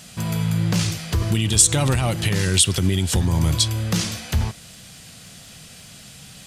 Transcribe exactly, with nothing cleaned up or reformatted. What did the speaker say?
when you discover how it pairs with a meaningful moment.